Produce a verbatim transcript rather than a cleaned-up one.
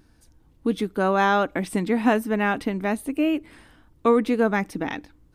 Would you go out or send your husband out to investigate, or would you go back to bed?